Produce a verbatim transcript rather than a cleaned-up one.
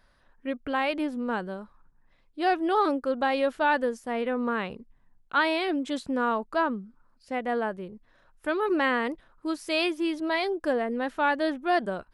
replied his mother. You have no uncle by your father's side or mine. I am just now come, said Aladdin, from a man who says he is my uncle and my father's brother.